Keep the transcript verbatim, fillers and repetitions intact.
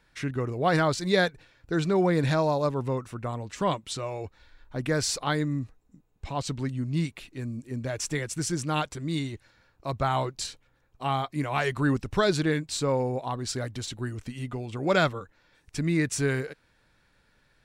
should go to the White House. And yet there's no way in hell I'll ever vote for Donald Trump. So I guess I'm possibly unique in, in that stance. This is not, to me, about, uh, you know, I agree with the president, so obviously I disagree with the Eagles or whatever. To me, it's a